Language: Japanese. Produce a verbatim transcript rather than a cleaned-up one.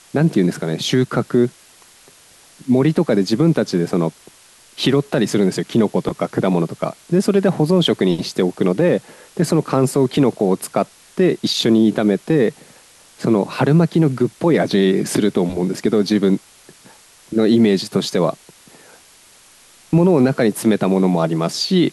なんていうんですかね、収穫、森とかで自分たちでその拾ったりするんですよ、キノコとか果物とかで。それで保存食にしておくので、でその乾燥キノコを使って一緒に炒めて、その春巻きの具っぽい味すると思うんですけど、自分のイメージとしては。ものを中に詰めたものもありますし、